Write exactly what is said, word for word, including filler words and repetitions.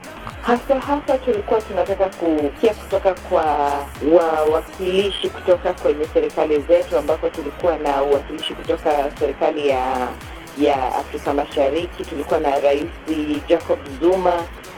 Hasa hasa tulikuwa tunataka kusikia kutoka kwa wawakilishi kutoka kwenye serikali zetu, ambapo tulikuwa na wawakilishi kutoka serikali ya ya Afrika Mashariki. Tulikuwa na Rais Jacob Zuma,